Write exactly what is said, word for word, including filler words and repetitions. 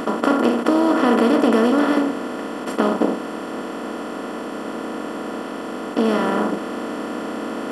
Top up itu harganya tiga puluh lima-an setauku. Iya,